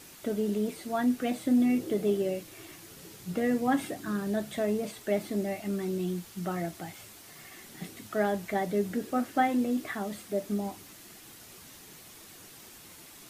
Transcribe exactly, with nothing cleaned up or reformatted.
to release one prisoner to the year. There was a notorious prisoner named Barabbas. As the crowd gathered before Pilate's house that mo